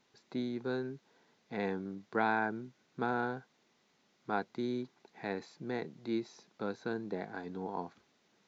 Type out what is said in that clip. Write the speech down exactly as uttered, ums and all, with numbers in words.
Steven and Braema Mathi has met this person that I know of